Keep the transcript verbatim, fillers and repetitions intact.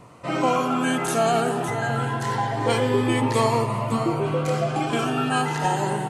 Hold me tight, let me go in my heart.